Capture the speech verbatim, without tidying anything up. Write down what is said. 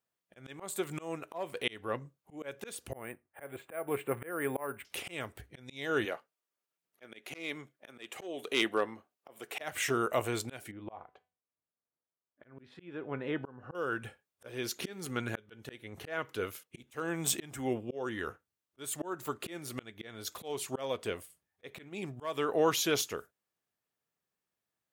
and they must have known of Abram, who at this point had established a very large camp in the area. And they came and they told Abram of the capture of his nephew Lot. And we see that when Abram heard that his kinsman had been taken captive, he turns into a warrior. This word for kinsman, again, is close relative. It can mean brother or sister.